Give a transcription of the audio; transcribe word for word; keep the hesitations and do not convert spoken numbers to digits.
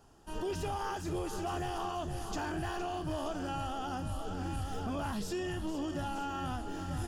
گوش از گوشواره ها کردن و بردن وحشی بودن